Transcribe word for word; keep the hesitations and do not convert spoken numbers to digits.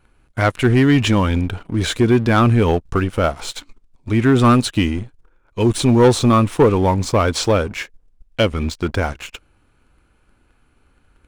After he rejoined, we skidded downhill pretty fast. Leaders on ski, Oates and Wilson on foot alongside sledge, Evans detached.